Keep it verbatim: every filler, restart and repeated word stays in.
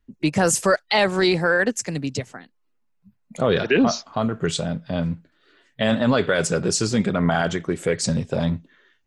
because for every herd, it's going to be different. Oh yeah, it is one hundred percent. And, and, and like Brad said, this isn't going to magically fix anything.